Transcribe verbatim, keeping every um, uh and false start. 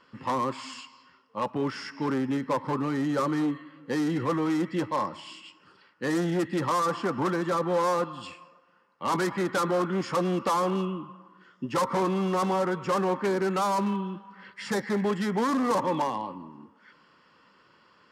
ভাস আপোষ করিনি কখনোই আমি, এই হলো ইতিহাস। এই ইতিহাস ভুলে যাব আজ? আমি কি তেমন সন্তান যখন আমার জনকের নাম শেখ মুজিবুর রহমান?